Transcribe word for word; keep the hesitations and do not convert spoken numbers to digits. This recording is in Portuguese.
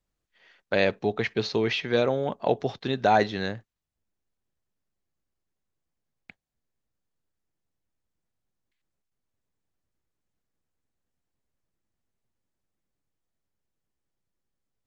É, poucas pessoas tiveram a oportunidade, né?